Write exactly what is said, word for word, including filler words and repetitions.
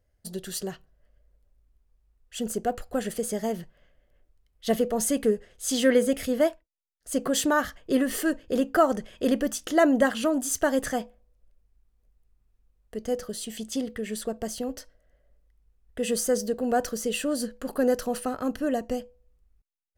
de tout cela. Je ne sais pas pourquoi je fais ces rêves. J'avais pensé que, si je les écrivais, ces cauchemars, et le feu, et les cordes, et les petites lames d'argent disparaîtraient. Peut-être suffit-il que je sois patiente, que je cesse de combattre ces choses pour connaître enfin un peu la paix.